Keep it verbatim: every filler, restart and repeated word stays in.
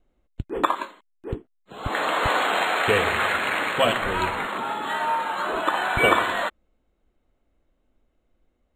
Okay, quiet please.